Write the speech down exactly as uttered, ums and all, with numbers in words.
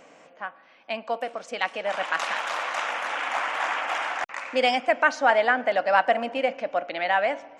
en COPE por si la quiere repasar. Miren, este paso adelante lo que va a permitir es que por primera vez